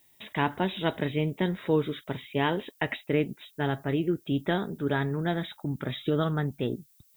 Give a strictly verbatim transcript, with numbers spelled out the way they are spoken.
Les capes representen fosos parcials extrets de la peridotita durant una descompressió del mantell.